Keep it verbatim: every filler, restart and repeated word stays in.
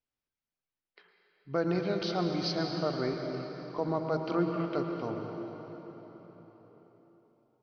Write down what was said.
Veneren Sant Vicent Ferrer com a patró i protector.